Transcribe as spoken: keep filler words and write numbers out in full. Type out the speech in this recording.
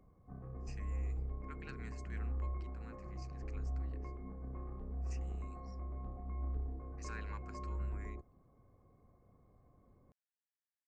Sí, creo que las mías estuvieron un poquito más difíciles que las tuyas. Sí, esa del mapa estuvo muy